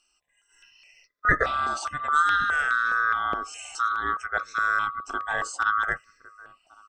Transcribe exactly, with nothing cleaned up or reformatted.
Secondo me potrebbe essere